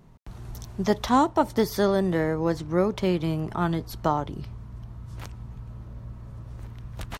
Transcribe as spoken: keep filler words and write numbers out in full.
The top of the cylinder was rotating on its body.